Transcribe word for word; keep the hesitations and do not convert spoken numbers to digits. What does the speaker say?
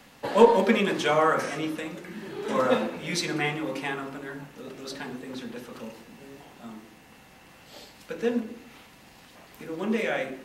O opening a jar of anything, or uh, using a manual can opener, those, those kind of things are difficult. Um, but then, you know, one day I,